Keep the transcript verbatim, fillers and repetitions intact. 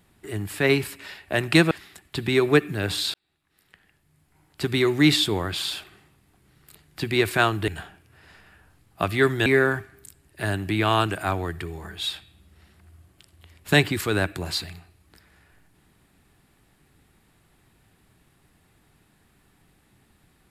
in faith and give us to be a witness, to be a resource, to be a foundation of your here and beyond our doors. Thank you for that blessing.